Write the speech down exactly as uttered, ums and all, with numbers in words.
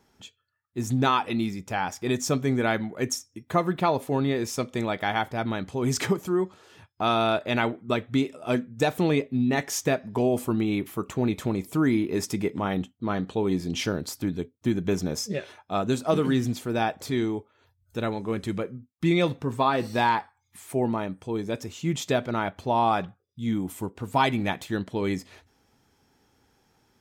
is not an easy task. And it's something that I'm, it's covered California is something like I have to have my employees go through. Uh, and I like be uh, definitely next step goal for me for twenty twenty-three is to get my, my employees insurance through the, through the business. Yeah. Uh, there's other reasons for that too that I won't go into, but being able to provide that for my employees, that's a huge step. And I applaud you for providing that to your employees.